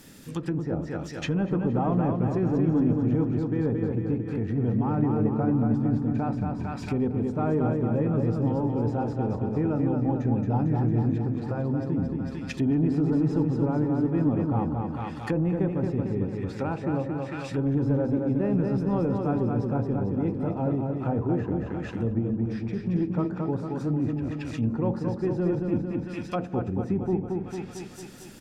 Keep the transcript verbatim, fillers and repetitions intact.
Potencial. Če ne tako davno, je precej zanimivo požel prispevek arhitekte Žive Mali v lokalnem mestinskem časniku, kjer je predstavila idejno zasnovo kolesarskega hotela na območju nekdanje železniške postaje v Mislinjsku. Številni so zamisel pozdravili z obema rokama. Kar nekaj pa se jih je ustrašilo, da bi že zaradi idejne zasnove ostali brez kakega objekta ali, kaj hujše, da bi ščitnili kak kos zemljišča. In krog se spet zavrti, pač po principu